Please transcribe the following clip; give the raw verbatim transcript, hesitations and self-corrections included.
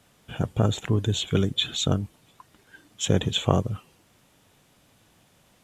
have passed through this village, son, said his father.